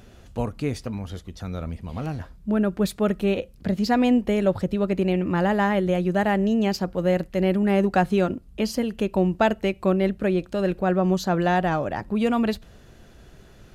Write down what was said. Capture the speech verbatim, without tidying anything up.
¿Por qué estamos escuchando ahora mismo a Malala? Bueno, pues porque precisamente el objetivo que tiene Malala, el de ayudar a niñas a poder tener una educación, es el que comparte con el proyecto del cual vamos a hablar ahora, cuyo nombre es